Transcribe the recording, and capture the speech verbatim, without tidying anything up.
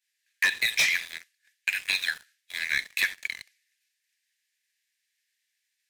at Incheon, and another on a Kempo.